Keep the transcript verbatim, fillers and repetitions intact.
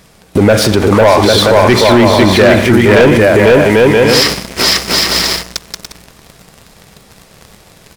The message of the cross, victory through death. Amen. Amen. Amen.